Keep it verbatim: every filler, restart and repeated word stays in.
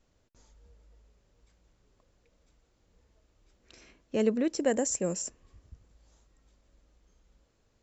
я люблю тебя до слез